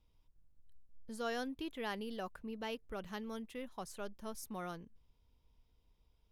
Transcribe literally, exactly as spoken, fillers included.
জয়ন্তীত ৰাণী লক্ষ্মীবাঈক প্ৰধানমন্ত্ৰীৰ সশ্ৰদ্ধ স্মৰণ